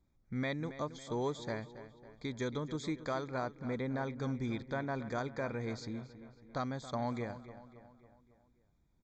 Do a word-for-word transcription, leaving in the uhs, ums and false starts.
ਮੈਨੂੰ ਅਫ਼ਸੋਸ ਹੈ ਕਿ ਜਦੋਂ ਤੁਸੀਂ ਕੱਲ੍ਹ ਰਾਤ ਮੇਰੇ ਨਾਲ ਗੰਭੀਰਤਾ ਨਾਲ ਗੱਲ ਕਰ ਰਹੇ ਸੀ ਤਾਂ ਮੈਂ ਸੌਂ ਗਿਆ।